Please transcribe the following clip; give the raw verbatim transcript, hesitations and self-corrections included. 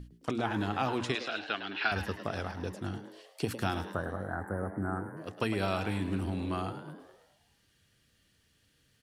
طلعنا أول شيء سألتهم عن حالة الطائرة حقتنا، كيف كانت طائرة يعني طائرتنا، الطيارين منهم